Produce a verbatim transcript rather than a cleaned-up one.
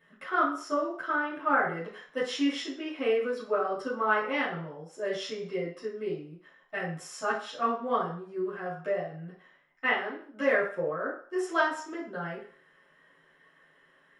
become so kind-hearted that she should behave as well to my animals as she did to me, and such a one you have been, and therefore this last midnight